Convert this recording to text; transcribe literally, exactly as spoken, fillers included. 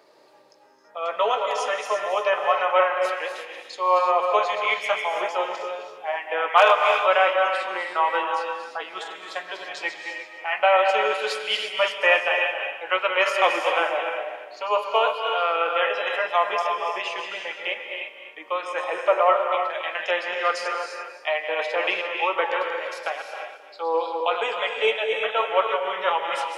Uh, no one can study for more than one hour at a stretch. So uh, of course you need some hobbies also. And uh, my hobbies were I used to read novels, I used to listen to music, and I also used to sleep in my spare time. It was the best hobby that I had. So of course uh, there is a different hobbies. Hobbies should be maintained because they help a lot in energizing yourself and uh, studying more better the next time. So always maintain a limit of what you do in your hobbies.